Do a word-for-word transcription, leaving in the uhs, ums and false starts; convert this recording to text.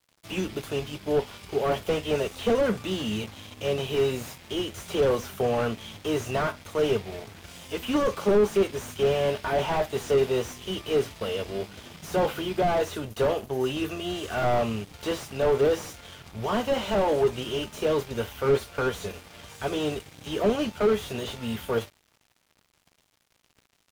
feud between people who are thinking that Killer B in his Eight's Tails form is not playable. If you look closely at the scan, I have to say this, he is playable. So for you guys who don't believe me, um, just know this. Why the hell would the Eight Tails be the first person? I mean, the only person that should be first